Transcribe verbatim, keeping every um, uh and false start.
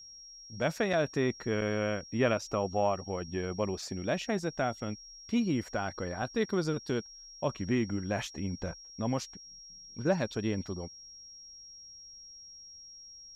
Befejelték, jelezte a VAR, hogy valószínű leshelyzet áll fönn, kihívták a játékvezetőt, aki végül lest intett. Na most lehet, hogy én tudom.